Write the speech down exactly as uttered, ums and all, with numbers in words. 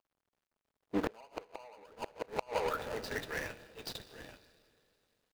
You can also follow us on Instagram. Instagram.